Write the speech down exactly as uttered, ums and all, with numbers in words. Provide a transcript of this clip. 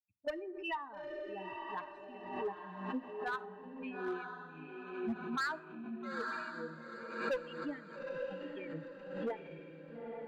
¿Cuál es la, la, la acción, la conducta eh, más eh, cotidiana del pandillero?